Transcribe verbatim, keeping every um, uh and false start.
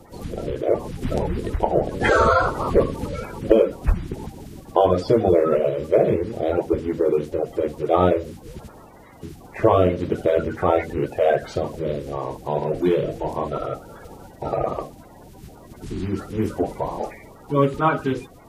But on a similar uh, vein, I hope that you brothers don't think that I'm trying to defend or trying to attack something uh, on a whim, on a uh, youthful folly. Well, it's not just